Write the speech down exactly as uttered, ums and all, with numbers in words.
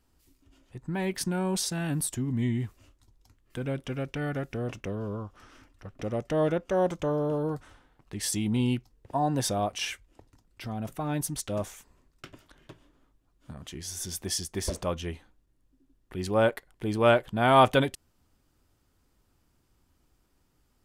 It makes no sense to me. They see me on this arch, trying to find some stuff. Oh Jesus, this is this is this is dodgy. Please work, please work. No, I've done it.